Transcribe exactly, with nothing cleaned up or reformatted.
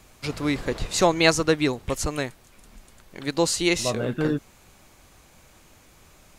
может выехать. Все, он меня задавил, пацаны. Видос есть. Ладно, это...